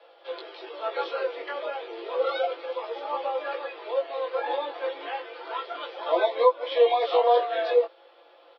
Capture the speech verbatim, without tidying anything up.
Hanım yok bir şey maşallah.